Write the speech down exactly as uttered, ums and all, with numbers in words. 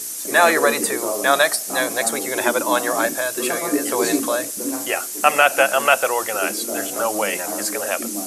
Now you're ready to. Now next, now next week you're going to have it on your iPad to show you, so it in play. Yeah, I'm not that. I'm not that organized. There's no way it's going to happen.